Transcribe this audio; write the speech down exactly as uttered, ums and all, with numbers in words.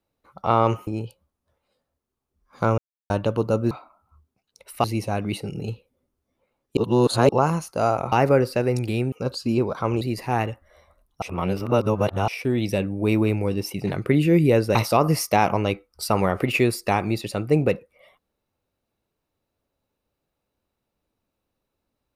Um, he, how uh, double W he's had recently. Last uh, five out of seven games. Let's see how many he's had. But I'm sure he's had way way more this season. I'm pretty sure he has. Like, I saw this stat on like somewhere. I'm pretty sure it's Stat Muse or something. But